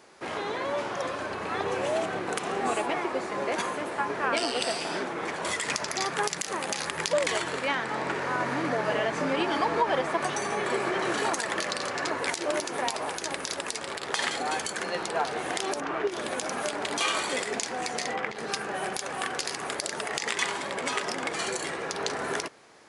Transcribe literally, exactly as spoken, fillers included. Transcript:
Amore, metti questo in testa. Sei stancato. Vediamo cosa fare. Guarda, piano. Ah, non muovere, la signorina, non muovere, sta facendo le decisioni.